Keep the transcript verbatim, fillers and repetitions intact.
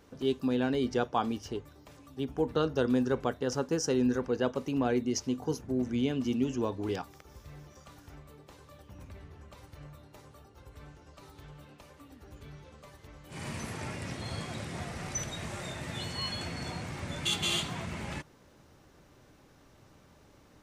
એક મહિલાને ઈજા પામી છે। રિપોર્ટર ધર્મેન્દ્ર પાટિયા સાથે શૈલેન્દ્ર પ્રજાપતિ, મારી દેશની ખુશ્બુ, વીએમજી ન્યૂઝ, વાઘોડિયા।